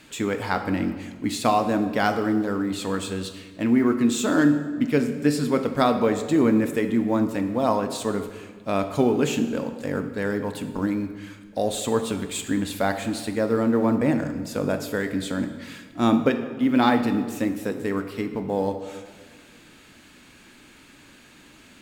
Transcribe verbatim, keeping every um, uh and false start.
to it happening. We saw them gathering their resources, and we were concerned because this is what the Proud Boys do, and if they do one thing well, it's sort of uh, coalition build. They're, they're able to bring all sorts of extremist factions together under one banner, and so that's very concerning. Um, but even I didn't think that they were capable